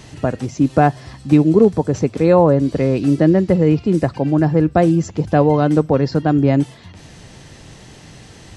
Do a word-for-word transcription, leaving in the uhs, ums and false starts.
Participa de un grupo que se creó entre intendentes de distintas comunas del país que está abogando por eso también